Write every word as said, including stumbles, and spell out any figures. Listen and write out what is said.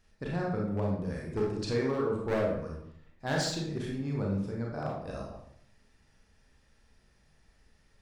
It happened one day that the tailor of Brierley asked him if he knew anything about Elle.